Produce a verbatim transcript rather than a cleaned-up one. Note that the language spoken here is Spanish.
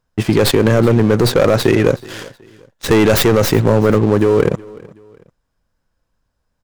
modificaciones a los alimentos se van a seguir, a, seguir haciendo así, es más o menos como yo veo.